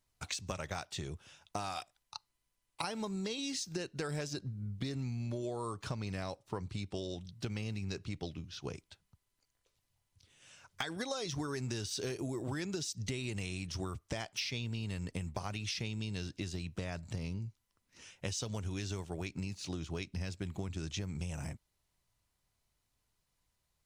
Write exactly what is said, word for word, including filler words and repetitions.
but I got to. Uh, I'm amazed that there hasn't been more coming out from people demanding that people lose weight. I realize we're in this uh, we're in this day and age where fat shaming and, and body shaming is, is a bad thing. As someone who is overweight and needs to lose weight and has been going to the gym, man, I